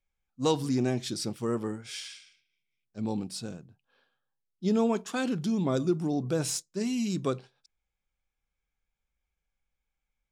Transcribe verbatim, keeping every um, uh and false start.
Lovely and anxious and forever, shh, a moment said. You know, I try to do my liberal best day, but